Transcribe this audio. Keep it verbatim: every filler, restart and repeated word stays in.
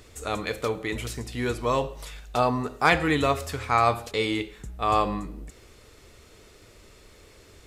um, if that would be interesting to you as well. Um, I'd really love to have a um,